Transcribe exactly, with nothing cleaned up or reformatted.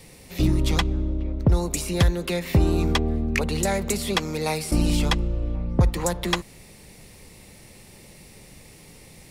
Future, no B C, I no get fame, but the life they swing me like seashore. What do I do?